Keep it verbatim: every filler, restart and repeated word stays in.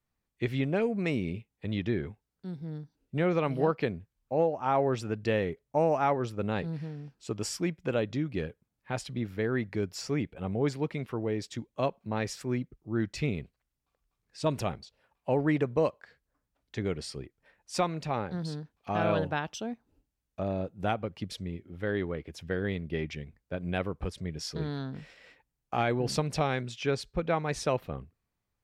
if you know me, and you do, mm-hmm. you know that I'm yeah. working all hours of the day, all hours of the night. Mm-hmm. So the sleep that I do get has to be very good sleep. And I'm always looking for ways to up my sleep routine. Sometimes I'll read a book to go to sleep. Sometimes mm-hmm. How about The Bachelor? Uh, that book keeps me very awake. It's very engaging. That never puts me to sleep. Mm. I will sometimes just put down my cell phone